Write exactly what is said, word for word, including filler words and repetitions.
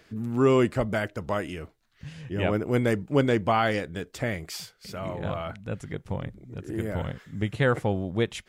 really come back to bite you. You know, yep. when when they when they buy it and it tanks. So yeah, uh, that's a good point. That's a good yeah. point. Be careful which